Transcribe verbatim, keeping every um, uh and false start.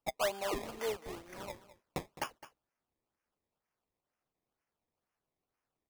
ọmọ orílẹ̀-èdè yìí.